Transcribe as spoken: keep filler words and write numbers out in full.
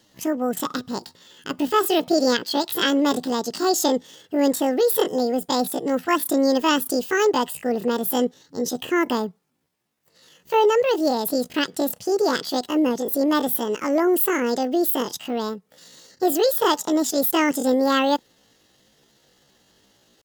Water epic. A professor of paediatrics and medical education who until recently was based at Northwestern University Feinberg School of Medicine in Chicago. For a number of years he's practiced paediatric emergency medicine alongside a research career. His research initially started in the area